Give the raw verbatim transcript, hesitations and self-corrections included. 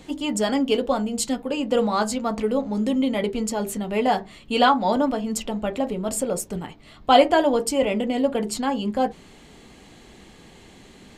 ఈ జనం గెలుపు అందించినా కూడా ఇద్దరు మాజీ మంత్రులు ముందుండి నడిపించాల్సిన వేళ ఇలా మౌనం వహించడం పట్ల విమర్శలు వస్తున్నాయి. ఫలితాలు వచ్చి రెండు నెలలు గడిచినా ఇంకా